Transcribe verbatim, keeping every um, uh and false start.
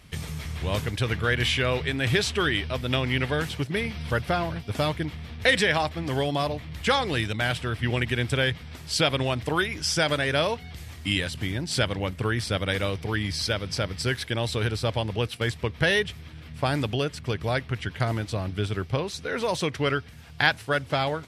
Welcome to the greatest show in the history of the known universe with me, Fred Fowler, the Falcon, A J Hoffman, the role model, John Lee, the master. If you want to get in today, seven one three, seven eight zero, E S P N, seven one three, seven eight zero, three seven seven six. You can also hit us up on the Blitz Facebook page. Find the Blitz, click like, put your comments on visitor posts. There's also Twitter, at Fred Fowler,